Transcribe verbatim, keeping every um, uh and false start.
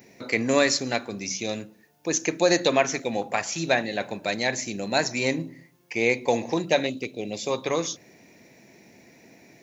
que no es una condición pues que puede tomarse como pasiva en el acompañar, sino más bien que conjuntamente con nosotros